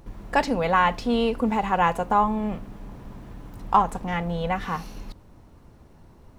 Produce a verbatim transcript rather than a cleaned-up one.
ก็ถึงเวลาที่คุณแพรธาราจะต้องออกจากงานนี้นะคะ